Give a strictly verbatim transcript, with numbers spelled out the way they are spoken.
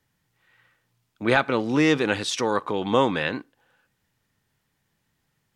We happen to live in a historical moment